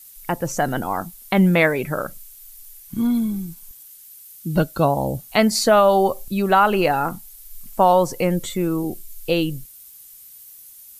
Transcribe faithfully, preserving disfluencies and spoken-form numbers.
at the seminar and married her. Mm. The gall. And so Eulalia falls into a